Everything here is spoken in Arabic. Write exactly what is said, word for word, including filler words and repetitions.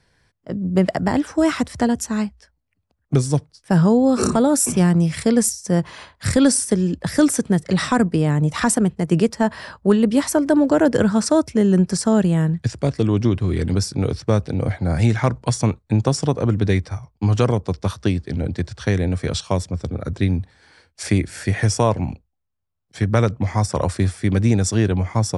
بألف واحد في ثلاث ساعات بالضبط. فهو خلاص يعني خلص خلص خلصت الحرب، يعني اتحسمت نتيجتها، واللي بيحصل ده مجرد إرهاصات للانتصار، يعني إثبات للوجود هو، يعني بس إنه إثبات إنه إحنا هي الحرب أصلا انتصرت قبل بدايتها. مجرد التخطيط إنه أنت تتخيل إنه في أشخاص مثلا قادرين في في حصار في بلد محاصر أو في في مدينة صغيرة محاصرة